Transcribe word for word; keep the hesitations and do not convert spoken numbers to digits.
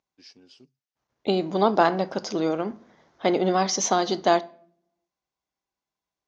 düşünüyorsun? E, buna ben de katılıyorum. Hani üniversite sadece ders